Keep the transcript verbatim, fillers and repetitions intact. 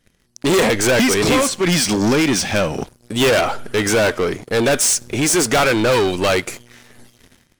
Yeah, exactly. He's close, he's, but he's late as hell. Yeah, exactly. And that's he's just got to know, like,